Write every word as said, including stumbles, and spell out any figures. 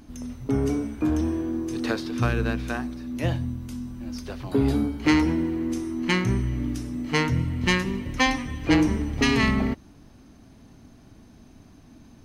You testify to that fact? Yeah, that's definitely him.